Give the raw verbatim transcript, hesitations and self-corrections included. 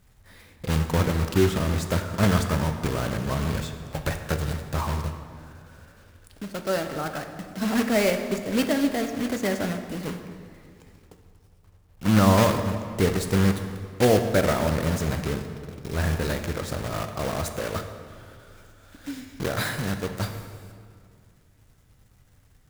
En kohdannut kiusaamista ainoastaan oppilaiden, vaan myös opettajien taholta. Mutta toi on kyllä aika, aika eettistä. Mitä, mitä, mitä siellä sanottiin sinulle? No, tietysti nyt ooppera on ensinnäkin lähentelee kirjosanaa ala-asteella. Ja, ja tota...